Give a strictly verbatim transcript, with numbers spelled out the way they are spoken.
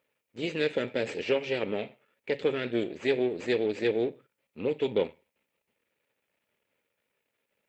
dix-neuf impasse Georges Herman, quatre-vingt-deux, zéro zéro zéro, Montauban.